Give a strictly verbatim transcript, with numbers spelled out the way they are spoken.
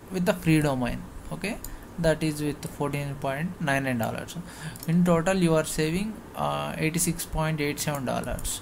with the free domain. Okay, that is with fourteen point nine nine dollars. In total you are saving uh, eighty-six point eight seven dollars.